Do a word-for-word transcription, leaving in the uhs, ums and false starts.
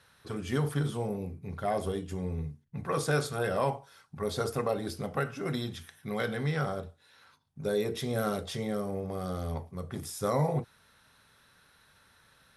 Outro dia eu fiz um, um caso aí de um, um processo real, um processo trabalhista na parte jurídica, que não é nem minha área. Daí eu tinha, tinha uma, uma petição